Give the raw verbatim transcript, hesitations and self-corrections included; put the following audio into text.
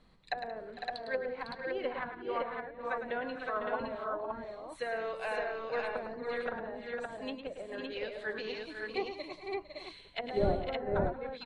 um, really happy to have you on here because I've known you for a while. So uh, we're friends. We're going to sneak an interview for you. and yeah, and yeah.